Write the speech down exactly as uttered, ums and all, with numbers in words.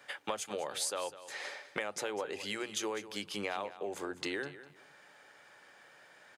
much more. So, man, I'll tell you what, if you enjoy geeking out over deer,